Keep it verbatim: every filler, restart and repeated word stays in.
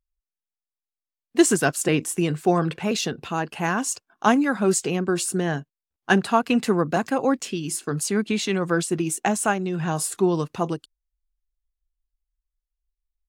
This is Upstate's The Informed Patient podcast. I'm your host, Amber Smith. I'm talking to Rebecca Ortiz from Syracuse University's S I Newhouse School of Public